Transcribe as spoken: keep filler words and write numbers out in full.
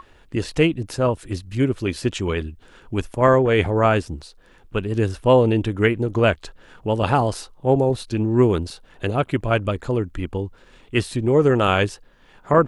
The estate itself is beautifully situated, with faraway horizons, but it has fallen into great neglect, while the house, almost in ruins, and occupied by colored people, is to northern eyes hardly